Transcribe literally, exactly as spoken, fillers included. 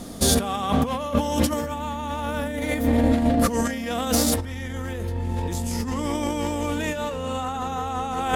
Unstoppable drive, Korea spirit is true.